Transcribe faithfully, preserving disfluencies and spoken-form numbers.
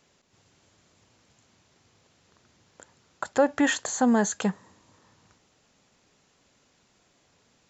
кто пишет смски